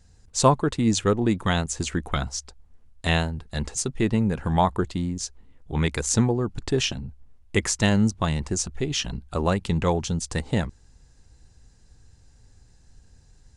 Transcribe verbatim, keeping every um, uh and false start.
Socrates readily grants his request, and, anticipating that Hermocrates will make a similar petition, extends by anticipation a like indulgence to him.